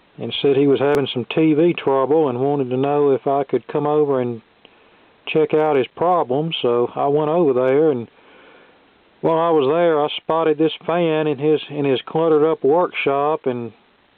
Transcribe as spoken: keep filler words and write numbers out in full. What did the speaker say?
and said he was having some T V trouble and wanted to know if I could come over and check out his problem. So I went over there, and while I was there, I spotted this fan in his in his cluttered up workshop, and